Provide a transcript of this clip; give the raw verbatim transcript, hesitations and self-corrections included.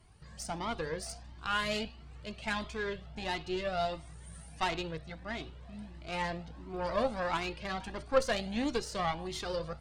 some others, I encountered the idea of fighting with your brain. Mm. And moreover, I encountered, of course I knew the song We Shall Overcome.